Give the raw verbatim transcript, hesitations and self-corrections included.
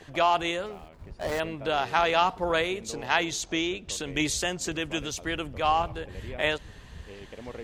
God is and uh, how He operates and how He speaks, and be sensitive to the Spirit of God. As